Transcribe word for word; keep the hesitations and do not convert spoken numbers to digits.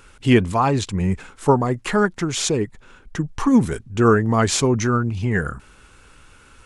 He advised me, for my character's sake, to prove it during my sojourn here.